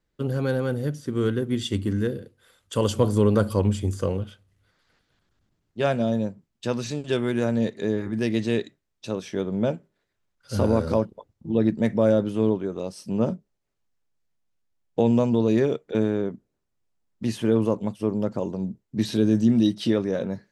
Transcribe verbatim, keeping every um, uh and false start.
Hemen hemen hepsi böyle bir şekilde çalışmak zorunda kalmış insanlar. Yani aynen. Çalışınca böyle hani e, bir de gece çalışıyordum ben. Sabah He. kalkıp okula gitmek bayağı bir zor oluyordu aslında. Ondan dolayı e, bir süre uzatmak zorunda kaldım. Bir süre dediğim de iki yıl yani.